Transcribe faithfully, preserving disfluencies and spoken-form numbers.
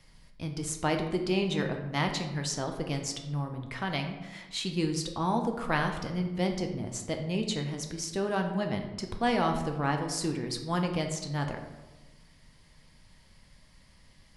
In despite of the danger of matching herself against Norman cunning, she used all the craft and inventiveness that nature has bestowed on women to play off the rival suitors one against another.